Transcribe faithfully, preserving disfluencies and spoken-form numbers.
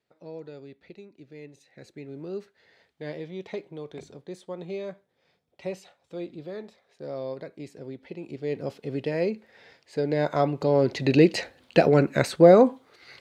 all the repeating events has been removed. Now if you take notice of this one here, test three event, so that is a repeating event of every day. So now I'm going to delete that one as well.